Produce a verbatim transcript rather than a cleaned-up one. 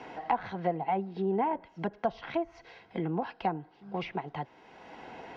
أخذ العينات بالتشخيص المحكم. واش معناتها؟